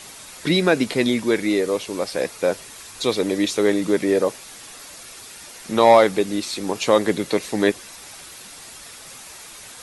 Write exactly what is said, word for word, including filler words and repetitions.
prima di Ken il Guerriero sulla sette. Non so se hai mai visto Ken il Guerriero. No, è bellissimo, c'ho anche tutto il fumetto.